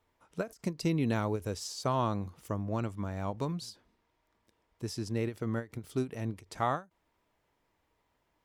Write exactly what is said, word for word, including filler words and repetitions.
Let's continue now with a song from one of my albums. This is Native American Flute and Guitar.